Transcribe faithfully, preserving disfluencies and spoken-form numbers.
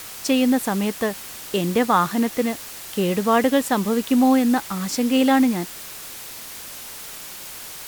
ചെയ്യുന്ന സമയത്ത് എന്റെ വാഹനത്തിന് കേടുപാടുകൾ സംഭവിക്കുമോ എന്ന ആശങ്കയിലാണ് ഞാൻ.